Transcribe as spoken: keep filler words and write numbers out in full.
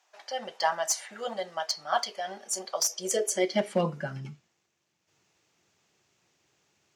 Kontakte mit damals führenden Mathematikern sind aus dieser Zeit hervorgegangen.